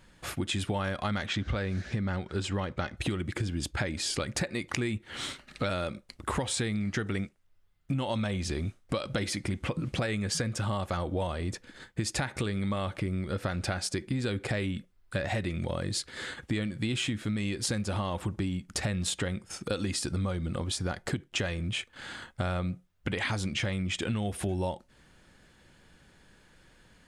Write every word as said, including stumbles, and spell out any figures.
which is why I'm actually playing him out as right back purely because of his pace. Like technically, um, crossing, dribbling, not amazing, but basically pl- playing a centre half out wide. His tackling and marking are fantastic. He's okay uh, heading wise. The only the issue for me at centre half would be ten strength, at least at the moment. Obviously that could change, um, but it hasn't changed an awful lot.